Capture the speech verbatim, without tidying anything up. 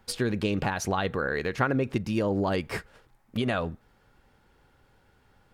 bolster the Game Pass library. They're trying to make the deal like, you know,